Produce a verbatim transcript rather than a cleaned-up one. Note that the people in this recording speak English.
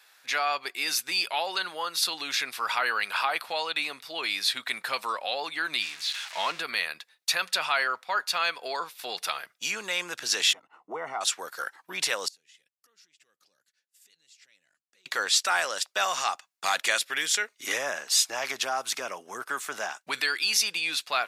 Job is the all-in-one solution for hiring high-quality employees who can cover all your needs, on demand, temp to hire, part-time or full-time. You name the position: warehouse worker, retail associate, grocery store clerk, fitness trainer, baker, stylist, bellhop, podcast producer. Yeah, Snagajob's got a worker for that. With their easy-to-use platform,